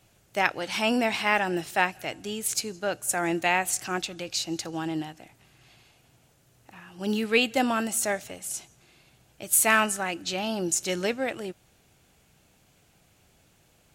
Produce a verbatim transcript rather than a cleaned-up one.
that would hang their hat on the fact that these two books are in vast contradiction to one another. Uh, when you read them on the surface, it sounds like James deliberately